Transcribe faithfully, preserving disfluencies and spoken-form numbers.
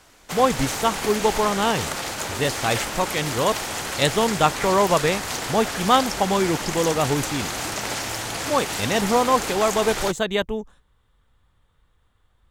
মই বিশ্বাস কৰিব পৰা নাই যে স্বাস্থ্য কেন্দ্ৰত এজন ডাক্তৰৰ বাবে মই কিমান সময় ৰখিব লগা হৈছিল! মই এনে ধৰণৰ সেৱাৰ বাবে পইচা দিয়াটো